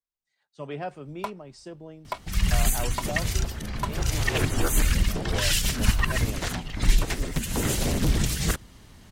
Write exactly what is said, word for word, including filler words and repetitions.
So on behalf of me, my siblings, uh, our spouses, and